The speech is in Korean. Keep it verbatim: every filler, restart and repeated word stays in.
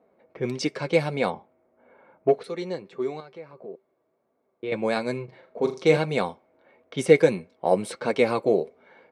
듬직하게 하며 목소리는 조용하게 하고 이의 모양은 곧게 하며 기색은 엄숙하게 하고